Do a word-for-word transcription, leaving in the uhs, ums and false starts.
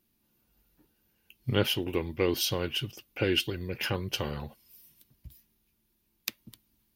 Nestled on both sides of the Paisley Mercantile.